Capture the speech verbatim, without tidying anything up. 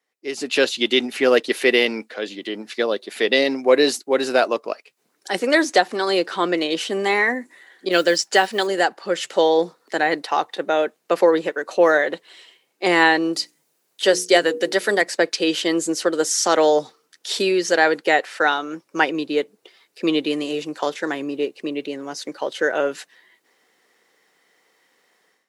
Is it just you didn't feel like you fit in because you didn't feel like you fit in? What is what does that look like? I think there's definitely a combination there. You know, there's definitely that push-pull that I had talked about before we hit record. And just, yeah, the, the different expectations and sort of the subtle cues that I would get from my immediate community in the Asian culture, my immediate community in the Western culture of